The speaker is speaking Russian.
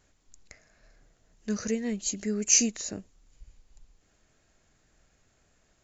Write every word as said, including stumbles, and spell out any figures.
нахрена тебе учиться